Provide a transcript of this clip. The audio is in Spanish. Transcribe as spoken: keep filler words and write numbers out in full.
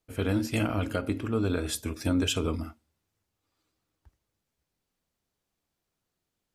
Referencia al capítulo de la destrucción de Sodoma.